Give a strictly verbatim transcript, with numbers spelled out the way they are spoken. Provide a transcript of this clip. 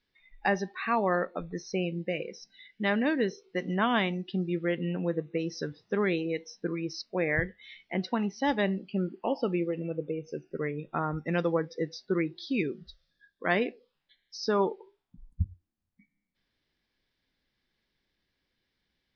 as a power of the same base. Now notice that nine can be written with a base of three, it's three squared, and twenty-seven can also be written with a base of three. Um, in other words, it's three cubed, right? So